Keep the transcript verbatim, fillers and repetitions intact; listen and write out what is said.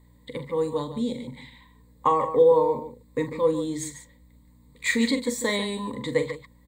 to employee well-being? Are all employees treated the same? Do they